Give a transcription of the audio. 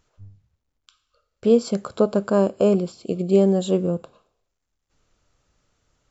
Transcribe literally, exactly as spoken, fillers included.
песя кто такая элис и где она живет